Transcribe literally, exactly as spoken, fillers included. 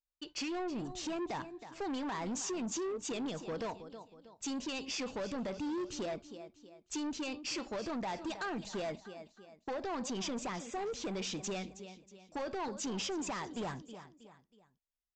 只有五天的富明丸现金减免活动，今天是活动的第一天，今天是活动的第二天，活动仅剩下三天的时间，活动仅剩下两。